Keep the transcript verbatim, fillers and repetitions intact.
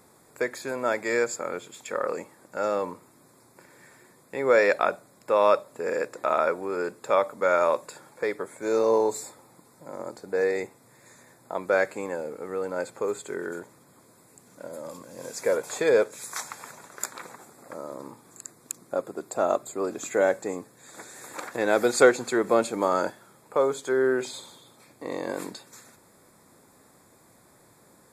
fiction, I guess. Oh, this is Charlie. Um, anyway, I thought that I would talk about paper fills uh, today. I'm backing a, a really nice poster, um, and it's got a chip um, up at the top. It's really distracting. And I've been searching through a bunch of my posters, and